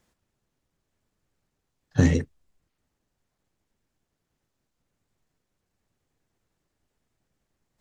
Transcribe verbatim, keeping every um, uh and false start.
はい。